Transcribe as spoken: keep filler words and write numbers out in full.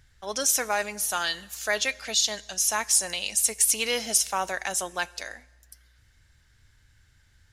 Eldest surviving son, Frederick Christian of Saxony, succeeded his father as Elector.